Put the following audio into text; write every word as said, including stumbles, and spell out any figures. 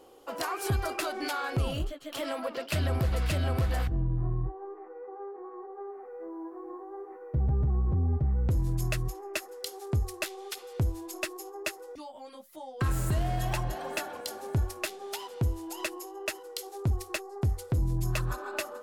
Down to the good nanny. Killing with the killing with the killing with the.